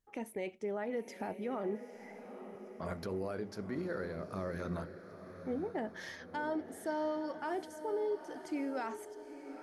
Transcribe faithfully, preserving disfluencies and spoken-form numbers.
Nick, delighted to have you on. I'm delighted to be here, Arianna. Yeah. Um, so I just wanted to ask